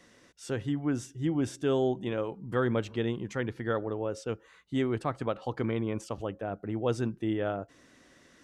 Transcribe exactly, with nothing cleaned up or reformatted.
So he was he was still, you know, very much getting, you're trying to figure out what it was. So he we talked about Hulkamania and stuff like that, but he wasn't the uh,